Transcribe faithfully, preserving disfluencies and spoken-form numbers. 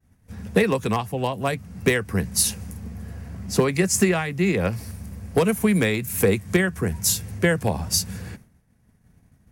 They look an awful lot like bear prints. So he gets the idea, what if we made fake bear prints, bear paws?